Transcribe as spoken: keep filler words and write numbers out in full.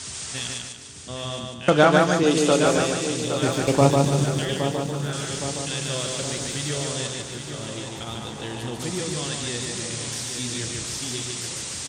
Programma di storia video on it. There's no video on it yet. It's easier to see.